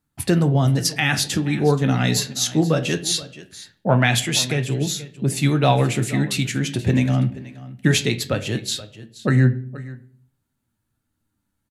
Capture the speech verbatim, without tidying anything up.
often the one that's asked to reorganize school budgets or master schedules with fewer dollars or fewer teachers, depending on your state's budgets or your, or your